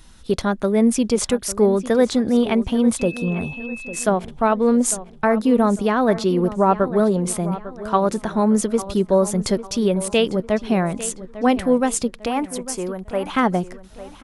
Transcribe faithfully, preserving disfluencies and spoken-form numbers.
He taught the Lindsay District School diligently and painstakingly, solved problems, argued on theology with Robert Williamson, called at the homes of his pupils and took tea in state with their parents, went to a rustic dance or two and played havoc.